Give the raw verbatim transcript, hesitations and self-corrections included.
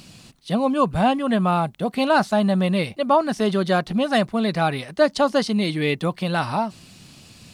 ရန်ကုန်မြို့ဗန်းမြို့နယ်မှာဒေါ်ခင်လဆိုင်နာမည်နဲ့နှစ်ပေါင်း၂၀ကျော်ကြာထမင်းဆိုင်ဖွင့်လှစ်ထားတဲ့အသက်၆၈နှစ်အရွယ်ဒေါ်ခင်လဟာ